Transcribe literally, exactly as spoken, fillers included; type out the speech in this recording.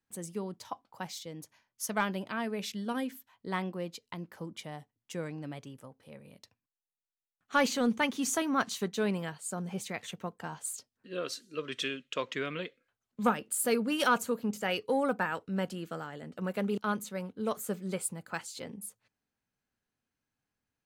as your top questions surrounding Irish life, language and culture during the medieval period. Hi Sean, thank you so much for joining us on the History Extra podcast. Yeah, it's lovely to talk to you, Emily. Right, so we are talking today all about medieval Ireland and we're going to be answering lots of listener questions.